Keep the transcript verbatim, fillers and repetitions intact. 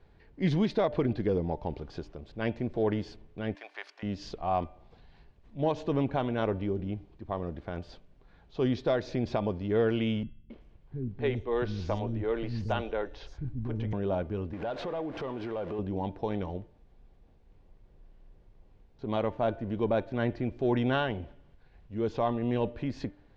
is we start putting together more complex systems. nineteen forties, nineteen fifties, um, most of them coming out of D O D, Department of Defense. So you start seeing some of the early papers, some of the early standards put together reliability. That's what I would term as reliability one point oh. As a matter of fact, if you go back to nineteen forty-nine, U S Army Mill P six